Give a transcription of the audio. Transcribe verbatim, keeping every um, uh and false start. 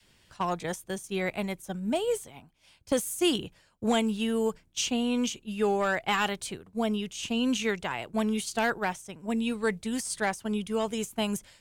psychologist this year, and it's amazing to see when you change your attitude, when you change your diet, when you start resting, when you reduce stress, when you do all these things,